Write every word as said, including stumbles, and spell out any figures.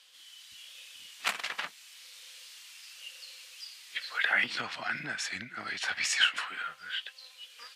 Ich wollte eigentlich noch woanders hin, aber jetzt habe ich sie schon früher erwischt.